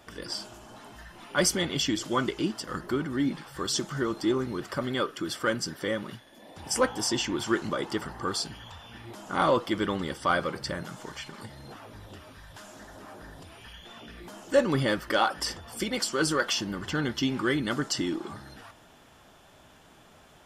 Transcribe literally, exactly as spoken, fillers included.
this. Iceman issues one to eight are a good read for a superhero dealing with coming out to his friends and family. It's like this issue was written by a different person. I'll give it only a five out of ten, unfortunately. Then we have got Phoenix Resurrection, The Return of Jean Grey, number two.